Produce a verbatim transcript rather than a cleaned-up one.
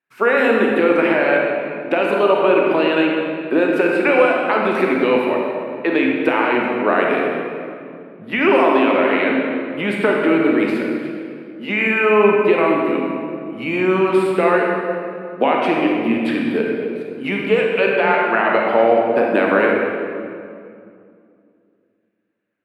Friend goes ahead, does a little bit of planning, and then says, you know what, I'm just going to go for it. And they dive right in. You, on the other hand, you start doing the research. You get on Google. You start watching YouTube videos. You get in that rabbit hole that never ends.